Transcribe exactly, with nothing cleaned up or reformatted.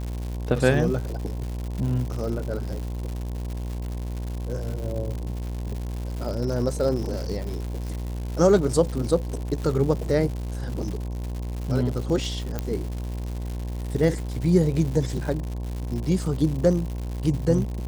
انت بص هقول فاهم؟ لك على حاجه امم هقول لك على حاجه آه، انا مثلا يعني انا هقول لك بالظبط بالظبط إيه التجربه بتاعت بندق. انا امم كده تخش هتلاقي فراخ كبيره جدا في الحجم، نضيفه جدا جدا،